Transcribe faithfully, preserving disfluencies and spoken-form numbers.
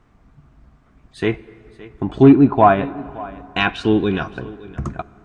See? Completely quiet. Absolutely nothing.